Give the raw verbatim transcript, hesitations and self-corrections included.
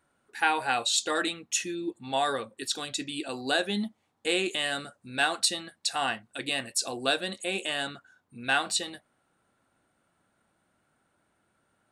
Powhouse starting tomorrow. It's going to be eleven A M Mountain Time. Again, it's eleven A M Mountain